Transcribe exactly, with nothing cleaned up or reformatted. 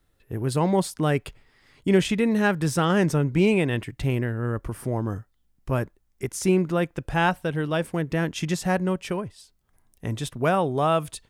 It was almost like, you know, she didn't have designs on being an entertainer or a performer, but it seemed like the path that her life went down, she just had no choice. And just well loved,